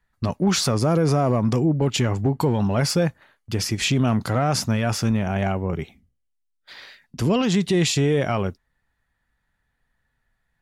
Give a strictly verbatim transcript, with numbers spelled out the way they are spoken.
No už sa zarezávam do úbočia v bukovom lese, kde si všímam krásne jasene a jávory. Dôležitejšie je ale